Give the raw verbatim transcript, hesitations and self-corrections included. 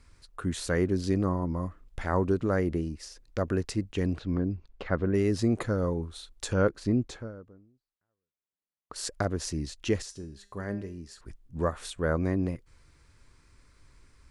crusaders in armour, powdered ladies, doubleted gentlemen, cavaliers in curls, Turks in turbans, abbesses, jesters, grandees with ruffs round their necks,